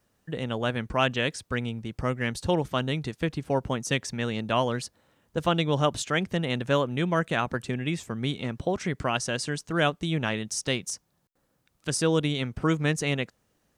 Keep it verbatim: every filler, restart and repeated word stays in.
in eleven projects, bringing the program's total funding to fifty-four point six million dollars. The funding will help strengthen and develop new market opportunities for meat and poultry processors throughout the United States. Facility improvements and